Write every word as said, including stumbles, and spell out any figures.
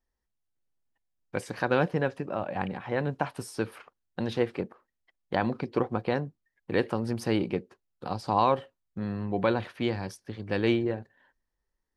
بس الخدمات هنا بتبقى يعني احيانا تحت الصفر، انا شايف كده. يعني ممكن تروح مكان تلاقي التنظيم سيء جدا، الاسعار مم، مبالغ فيها، استغلالية،